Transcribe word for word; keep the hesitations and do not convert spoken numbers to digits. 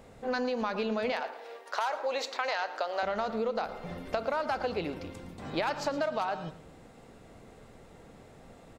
मागील महिन्यात खार पोलीस ठाण्यात कंगना रनौत विरोधात तक्रार दाखल केली होती। याच संदर्भात